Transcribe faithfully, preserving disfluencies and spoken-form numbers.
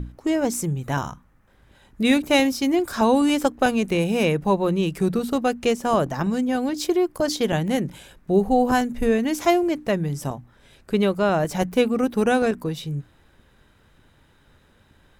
구해왔습니다. 뉴욕타임스는 가오위의 석방에 대해 법원이 교도소 밖에서 남은 형을 치를 것이라는 모호한 표현을 사용했다면서 그녀가 자택으로 돌아갈 것인